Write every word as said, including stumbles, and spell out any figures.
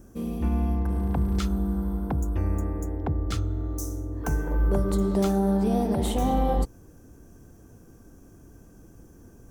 不知道跌了什么。